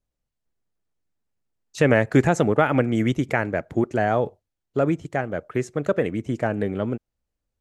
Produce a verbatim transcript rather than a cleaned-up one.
ใช่ไหมคือถ้าสมมติว่ามันมีวิธีการแบบพุทธแล้วแล้ววิธีการแบบคริสต์มันก็เป็นอีกวิธีการหนึ่งแล้วมัน